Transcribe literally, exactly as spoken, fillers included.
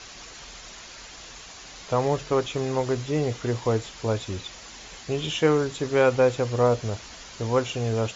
Потому что очень много денег приходится платить. Мне дешевле тебе отдать обратно и больше ни за что